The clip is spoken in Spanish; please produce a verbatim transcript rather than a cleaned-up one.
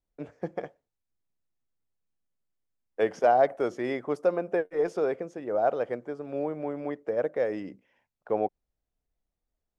Exacto, sí, justamente eso, déjense llevar, la gente es muy, muy, muy terca y como